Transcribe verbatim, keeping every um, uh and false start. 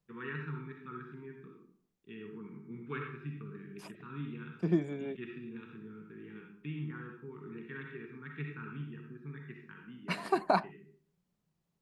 que vayas a un establecimiento, eh, bueno, un puestecito de, de quesadillas, sí, sí, sí. Y que si la señora te diga, tinga de pollo, y le dijera que es una quesadilla, pues es una quesadilla.